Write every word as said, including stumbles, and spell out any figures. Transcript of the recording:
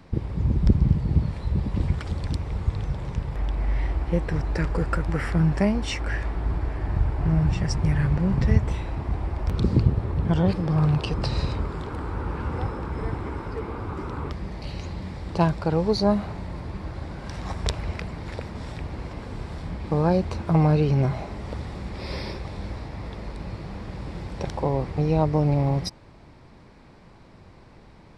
Это вот такой как бы фонтанчик. Но он сейчас не работает. Red Blanket. Так, роза. Light Amarina. Такого яблоневого цвета.